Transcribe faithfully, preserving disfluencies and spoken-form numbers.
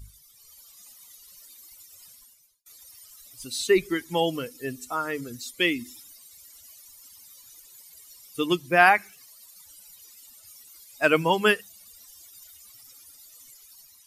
It's a sacred moment in time and space to look back at a moment